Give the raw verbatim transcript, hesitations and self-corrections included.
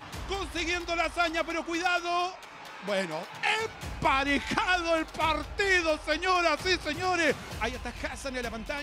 Consiguiendo la hazaña, pero cuidado. Bueno, emparejado el partido, señoras y señores. Ahí está Hassan en la pantalla.